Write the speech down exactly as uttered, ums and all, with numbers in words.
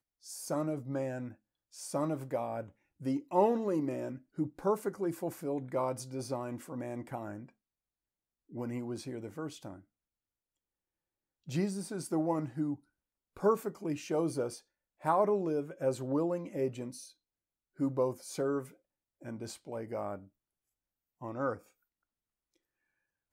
Son of Man, Son of God, the only man who perfectly fulfilled God's design for mankind when he was here the first time. Jesus is the one who perfectly shows us how to live as willing agents who both serve and display God on earth.